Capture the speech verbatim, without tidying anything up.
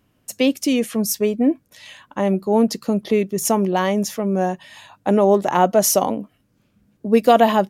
speak to you from Sweden. I'm going to conclude with some lines from a, an old ABBA song. We gotta have